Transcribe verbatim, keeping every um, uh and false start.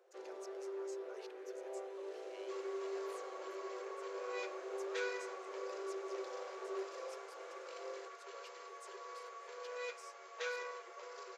Ganz besonders leicht umzusetzen.